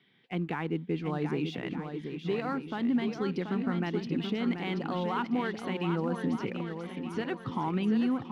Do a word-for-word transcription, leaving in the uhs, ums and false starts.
and guided visualization. And guided visualization. They are fundamentally different from meditation and a lot more exciting to listen to. Instead of calming you